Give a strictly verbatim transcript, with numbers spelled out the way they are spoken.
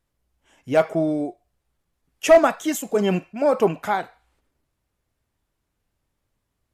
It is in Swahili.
ya kuchoma kisu kwenye moto mkali.